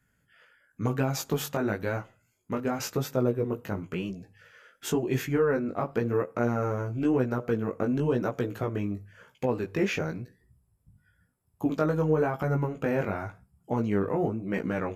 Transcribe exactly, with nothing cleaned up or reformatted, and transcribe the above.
Magastos talaga. Magastos talaga mag-campaign. So if you're an up and uh, new and up and uh, new and up and coming politician, kung talagang wala ka namang pera on your own, may merong